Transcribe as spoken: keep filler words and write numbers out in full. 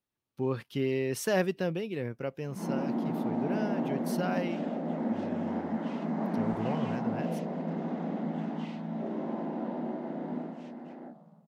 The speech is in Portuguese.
Porque serve também, Guilherme, pra pensar que foi durante o Odsai, eh, que é o dono, né, do Nets.